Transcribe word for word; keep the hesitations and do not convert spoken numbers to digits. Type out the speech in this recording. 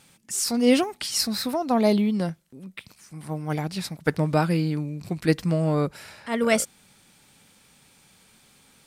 Ce sont des gens qui sont souvent dans la lune. On va leur dire, sont complètement barrés ou complètement... Euh, à l'ouest.